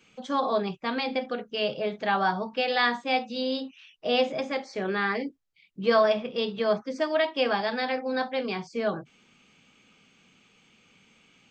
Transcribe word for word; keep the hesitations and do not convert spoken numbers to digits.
mucho honestamente porque el trabajo que él hace allí es excepcional. Yo, es- eh, yo estoy segura que va a ganar alguna premiación.